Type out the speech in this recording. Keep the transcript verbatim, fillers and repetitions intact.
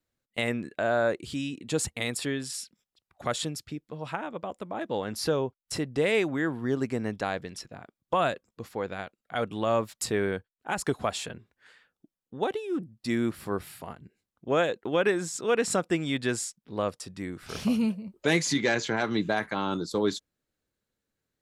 And uh, he just answers questions people have about the Bible. And so today we're really going to dive into that. But before that, I would love to ask a question. What do you do for fun? What what is what is something you just love to do for fun? Thanks, you guys, for having me back on. It's always